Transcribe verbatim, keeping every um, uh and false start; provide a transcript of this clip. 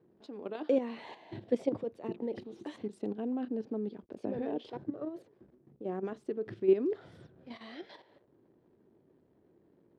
Atem, oder? Ja, ein bisschen kurz atmen. Ich muss das ein bisschen ranmachen, dass man mich auch besser hört. Mal Schlappen aus. Ja, mach's dir bequem. Ja.